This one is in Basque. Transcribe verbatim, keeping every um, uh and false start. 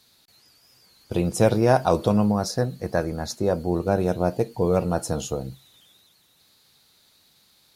Printzerria autonomoa zen eta dinastia bulgariar batek gobernatzen zuen.